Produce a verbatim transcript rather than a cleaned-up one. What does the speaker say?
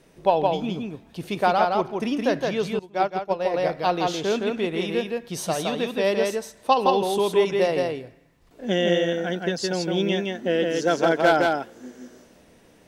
Paulinho, que ficará por trinta dias no lugar do colega Alexandre Pereira, que saiu de férias, falou sobre a ideia. É, a intenção minha é desavagar